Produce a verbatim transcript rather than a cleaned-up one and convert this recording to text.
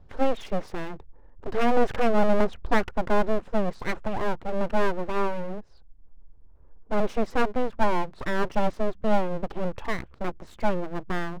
Please, she said, the time has come when you must pluck the golden fleece off the oak in the grove of Arius. When she said these words, all Jason's being became taut like the string of a bow.